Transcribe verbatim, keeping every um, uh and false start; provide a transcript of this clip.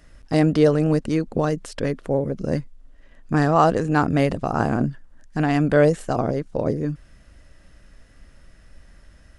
I am dealing with you quite straightforwardly. My heart is not made of iron, and I am very sorry for you.